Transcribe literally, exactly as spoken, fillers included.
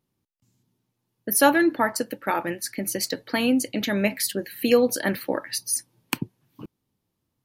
The southern parts of the province consist of plains intermixed with fields and forests.